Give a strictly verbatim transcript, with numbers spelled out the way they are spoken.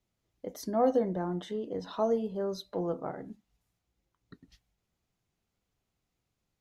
Its northern boundary is Holly Hills Boulevard.